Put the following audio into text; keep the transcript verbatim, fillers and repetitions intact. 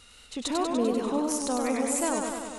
She told me the whole story herself.